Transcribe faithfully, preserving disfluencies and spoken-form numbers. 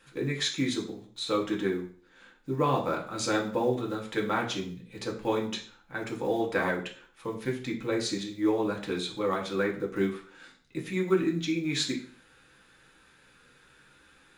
inexcusable so to do, the rather as I am bold enough to imagine it a point out of all doubt from fifty places in your letters where I to labour the proof, if you would ingeniously